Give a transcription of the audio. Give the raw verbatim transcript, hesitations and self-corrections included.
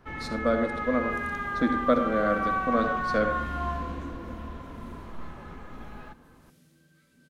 see on päev juhtub olema. Sõidub Pärnu äärde, kuna see